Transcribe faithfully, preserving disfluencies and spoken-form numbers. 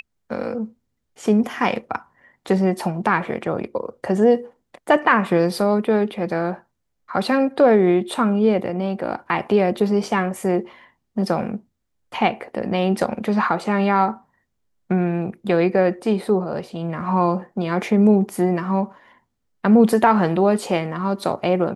呃心态吧，就是从大学就有了。可是，在大学的时候，就会觉得好像对于创业的那个 idea，就是像是那种 tech 的那一种，就是好像要嗯有一个技术核心，然后你要去募资，然后啊募资到很多钱，然后走 A 轮